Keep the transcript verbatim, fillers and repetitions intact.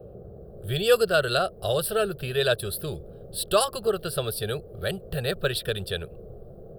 వినియోగదారుల అవసరాలు తీరేలా చూస్తూ స్టాకు కొరత సమస్యను వెంటనే పరిష్కరించాను.